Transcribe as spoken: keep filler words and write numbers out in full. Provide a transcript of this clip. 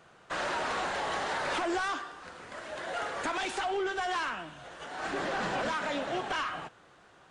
Hala! Kamay sa ulo na lang! Wala kayong utang!